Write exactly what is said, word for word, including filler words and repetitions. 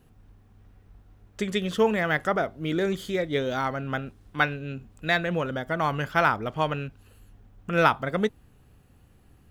จริงๆช่วงเนี้ยแม็กก็แบบมีเรื่องเครียดเยอะอ่ะมันมันมันแน่นไปหมดเลยแม็กก็นอนไม่ค่อยหลับแล้วพอมันมันหลับมันก็ไม่